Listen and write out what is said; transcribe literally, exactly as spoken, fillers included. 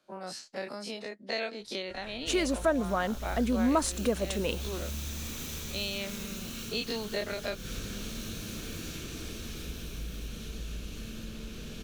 She is a friend of mine, and you must give her to me.